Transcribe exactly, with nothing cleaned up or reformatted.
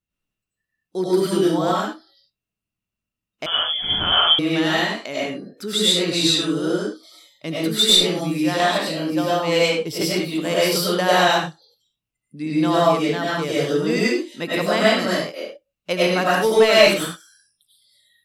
autour de moi. Mes mains, elle touchait mes cheveux, elle touchait mon visage en disant mais c'est du vrai soldat du Nord Vietnam qui est revenu, mais quand même, elle n'est pas trop maigre.